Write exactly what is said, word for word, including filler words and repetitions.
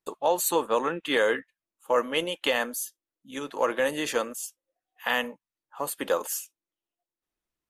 also volunteered for many camps, youth organizations, and hospitals.